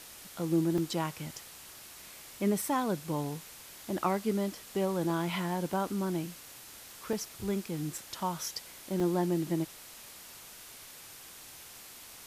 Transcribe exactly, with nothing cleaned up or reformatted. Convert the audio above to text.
aluminum jacket. In the salad bowl, an argument Bill and I had about money. Crisp Lincolns tossed in a lemon vinegar.